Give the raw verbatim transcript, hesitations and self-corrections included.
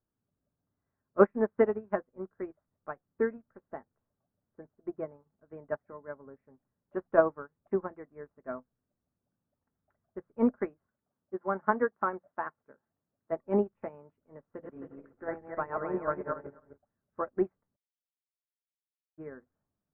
Ocean acidity has increased by thirty percent since the beginning of the Industrial Revolution, just over two hundred years ago. This increase is one hundred times faster than any change in acidity experienced by marine organisms for at least years.